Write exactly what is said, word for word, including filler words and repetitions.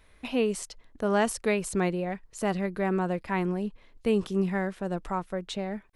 Haste, the less grace, my dear, said her grandmother kindly, thanking her for the proffered chair.